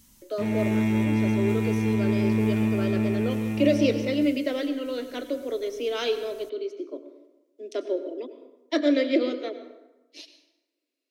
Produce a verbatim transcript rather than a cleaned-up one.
De todas formas, ¿no? O sea, seguro que sí, vale, es un viaje que vale la pena. No, quiero decir, si alguien me invita a Bali no lo descarto por decir, ay, no, qué turístico. Tampoco, ¿no? No llego tanto.